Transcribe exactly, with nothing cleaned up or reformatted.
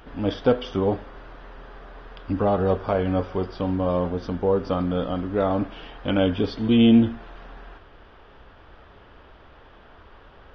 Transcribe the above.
my step stool and brought her up high enough with some uh, with some boards on the on the ground, and I just lean